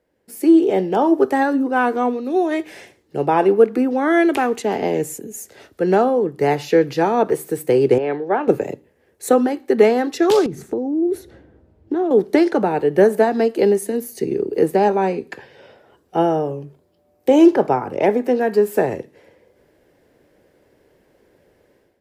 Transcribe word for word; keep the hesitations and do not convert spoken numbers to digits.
see and know what the hell you got going on, nobody would be worrying about your asses. But no, that's your job, is to stay damn relevant. So make the damn choice, fools. No, think about it. Does that make any sense to you? Is that like, uh, think about it. Everything I just said.